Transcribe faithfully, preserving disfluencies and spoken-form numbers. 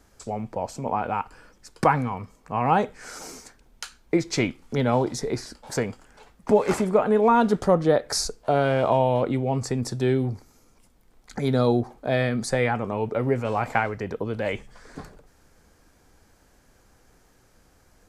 swamp or something like that. It's bang on, all right? It's cheap, you know, it's it's thing. But if you've got any larger projects uh, or you're wanting to do, you know, um, say, I don't know, a river like I did the other day,